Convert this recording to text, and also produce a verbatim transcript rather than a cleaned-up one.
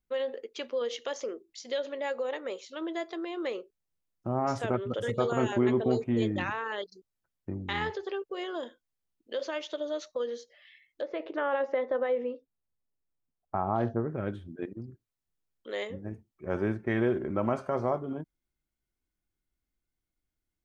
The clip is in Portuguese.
Tipo, tipo assim, se Deus me der agora, amém. Se não me der também, amém. Ah, você tá, Sabe? Não tô você tá naquela, tranquilo naquela com que. ansiedade. Ah, eu Entendi. tô tranquila. Deus sabe de todas as coisas. Eu sei que na hora certa vai vir, Ah, isso é verdade. Daí, né? né? Às vezes querer, ainda mais casado, né?